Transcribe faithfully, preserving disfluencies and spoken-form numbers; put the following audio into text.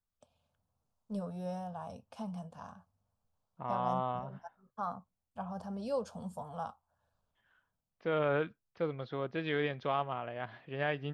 纽约来看看他，要来纽约啊，玩一趟，然后他们又重逢了。这这怎么说？这就有点抓马了呀！人家已经